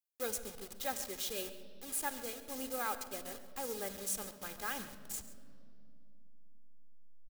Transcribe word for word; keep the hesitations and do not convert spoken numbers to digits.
Rose pink is just your shade, and someday, when we go out together, I will lend you some of my diamonds.